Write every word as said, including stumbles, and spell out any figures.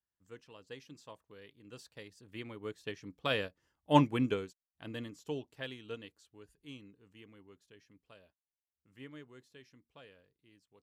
virtualization software, in this case, a VMware Workstation Player on Windows, and then install Kali Linux within a VMware Workstation Player. VMware Workstation Player is what